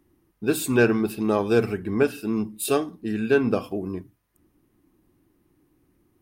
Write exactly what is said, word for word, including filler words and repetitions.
D asnermes neɣ d rregmat, netta yellan d axewn-iw.